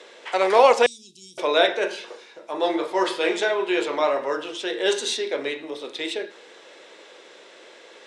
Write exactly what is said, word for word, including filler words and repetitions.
And another thing I will do, elected, among the first things I will do as a matter of urgency is to seek a meeting with the Taoiseach.